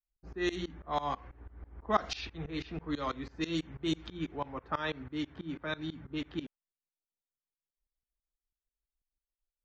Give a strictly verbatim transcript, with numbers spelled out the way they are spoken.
say uh, crutch in Haitian Creole. You say beki one more time, beki, finally beki.